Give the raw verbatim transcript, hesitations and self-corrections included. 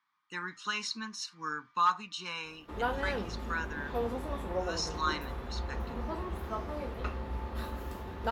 Their replacements were Bobby J and Frankie's brother, Buzz Lyman, respectively.